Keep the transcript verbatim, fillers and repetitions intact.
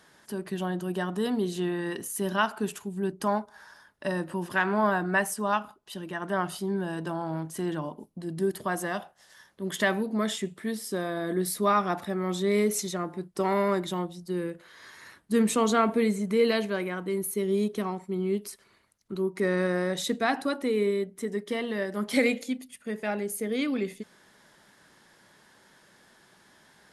que j'ai envie de regarder, mais je... c'est rare que je trouve le temps euh, pour vraiment euh, m'asseoir puis regarder un film euh, dans, tu sais, genre de deux trois heures. Donc je t'avoue que moi je suis plus euh, le soir après manger, si j'ai un peu de temps et que j'ai envie de, de me changer un peu les idées, là je vais regarder une série quarante minutes. Donc euh, je sais pas, toi t'es, t'es de quelle, dans quelle équipe tu préfères les séries ou les films?